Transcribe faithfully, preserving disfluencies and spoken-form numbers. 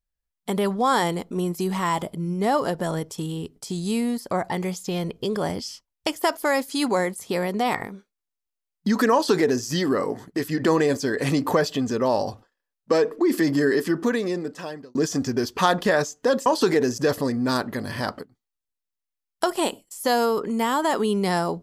And a one means you had no ability to use or understand English, except for a few words here and there. You can also get a zero if you don't answer any questions at all. But we figure if you're putting in the time to listen to this podcast, that also get is definitely not going to happen. Okay, so now that we know